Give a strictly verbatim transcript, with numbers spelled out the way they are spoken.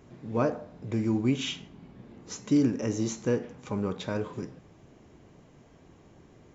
what do you wish still existed from your childhood